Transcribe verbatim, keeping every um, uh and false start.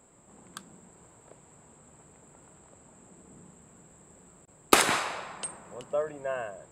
one thirty-nine.